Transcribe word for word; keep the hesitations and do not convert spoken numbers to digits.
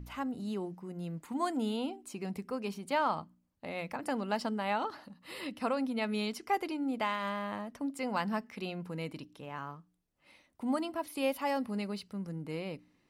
삼이오구 님 부모님 지금 듣고 계시죠? 네, 깜짝 놀라셨나요? 결혼기념일 축하드립니다. 통증 완화 크림 보내드릴게요. 굿모닝 팝스에 사연 보내고 싶은 분들